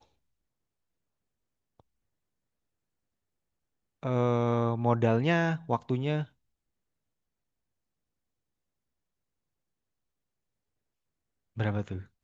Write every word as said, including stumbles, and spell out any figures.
Eh, modalnya, waktunya, berapa tuh?